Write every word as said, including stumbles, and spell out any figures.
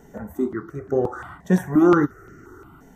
and figure people just really